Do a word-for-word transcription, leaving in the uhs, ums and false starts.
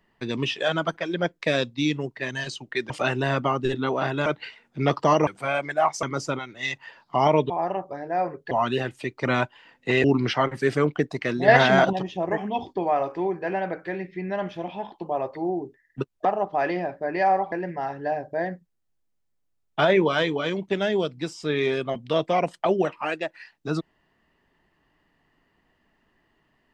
حاجة. مش انا بكلمك كدين وكناس وكده في اهلها بعد لو اهلها انك تعرف. فمن احسن مثلا ايه عرضوا عرف اهلها ونتكلم عليها الفكره، إيه قول مش عارف ايه، فيمكن ماشي. ما تكلمها احنا مش هنروح نخطب على طول، ده اللي انا بتكلم فيه، ان انا مش هروح اخطب على طول، اتعرف عليها، فليه اروح اتكلم مع اهلها؟ فاهم؟ ايوه ايوه يمكن ايوه تقص نبضها. تعرف اول حاجه لازم